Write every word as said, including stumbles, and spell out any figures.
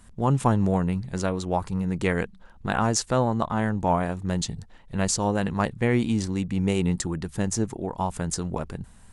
One fine morning, as I was walking in the garret, my eyes fell on the iron bar I have mentioned, and I saw that it might very easily be made into a defensive or offensive weapon.